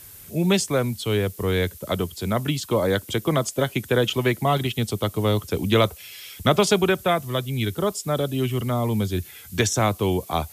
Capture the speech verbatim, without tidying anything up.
úmyslem, co je projekt Adopce na blízko a jak překonat strachy, které člověk má, když něco takového chce udělat. Na to se bude ptát Vladimír Kroc na Radiožurnálu mezi desátou a